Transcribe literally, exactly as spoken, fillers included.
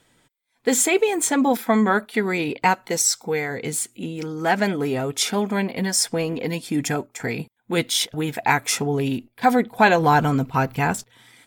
The Sabian symbol for Mercury at this square is eleven Leo, children in a swing in a huge oak tree, which we've actually covered quite a lot on the podcast.